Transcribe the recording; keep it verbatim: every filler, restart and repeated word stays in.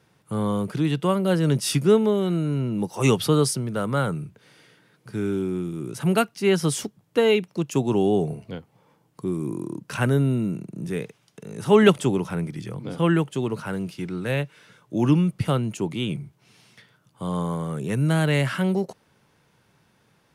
어 그리고 이제 또 한 가지는 지금은 뭐 거의 없어졌습니다만 그 삼각지에서 숙대 입구 쪽으로 네. 그 가는 이제 서울역 쪽으로 가는 길이죠. 네. 서울역 쪽으로 가는 길에 오른편 쪽이 어 옛날에 한국